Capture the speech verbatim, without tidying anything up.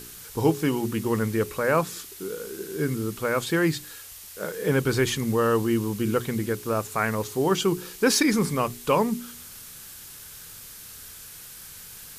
But hopefully we'll be going into a playoff, uh, into the playoff series uh, in a position where we will be looking to get to that final four. So this season's not done.